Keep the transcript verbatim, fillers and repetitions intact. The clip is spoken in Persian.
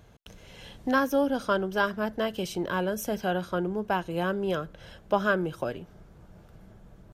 نه زهره خانم زحمت نکشین، الان ستاره خانم و بقیه هم میان، با هم میخوریم.